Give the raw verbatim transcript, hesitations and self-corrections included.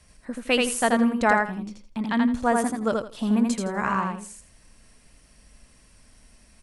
Her face suddenly darkened, and an unpleasant look came into her eyes.